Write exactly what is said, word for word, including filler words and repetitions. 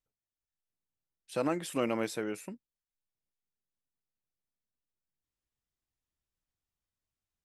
Sen hangisini oynamayı seviyorsun?